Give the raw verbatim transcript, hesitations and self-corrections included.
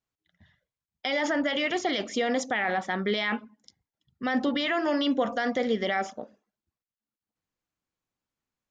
En las anteriores elecciones para la Asamblea, mantuvieron un importante liderazgo.